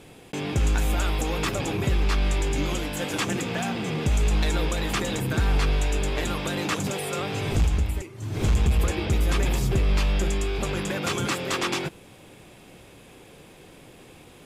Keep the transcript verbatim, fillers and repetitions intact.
I signed for a couple million. You only touch a hundred thousand. Ain't nobody standing style. Ain't nobody want your son. Funny bitch, I make it spit. I'm a devil, man.